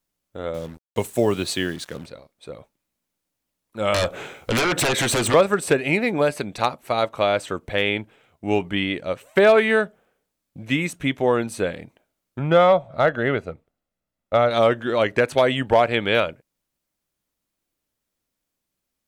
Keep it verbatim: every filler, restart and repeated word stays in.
um, before the series comes out. So uh, another texter says, Rutherford said anything less than top five class for Payne will be a failure. These people are insane. No, I agree with him. I, I agree. Like, that's why you brought him in.